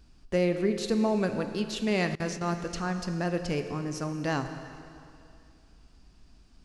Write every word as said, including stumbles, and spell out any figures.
They had reached a moment when each man has not the time to meditate on his own death.